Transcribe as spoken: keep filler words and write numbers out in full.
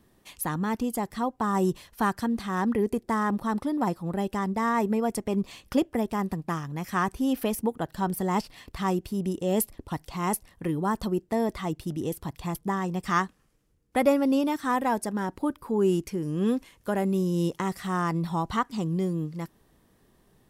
สามารถที่จะเข้าไปฝากคำถามหรือติดตามความเคลื่อนไหวของรายการได้ไม่ว่าจะเป็นคลิปรายการต่างๆนะคะที่ เฟซบุ๊ก ดอท คอม สแลช ไทย พี บี เอส พอดแคสต์ หรือว่า Twitter Thai พี บี เอส Podcast ได้นะคะประเด็นวันนี้นะคะเราจะมาพูดคุยถึงกรณีอาคารหอพักแห่งหนึ่งนะ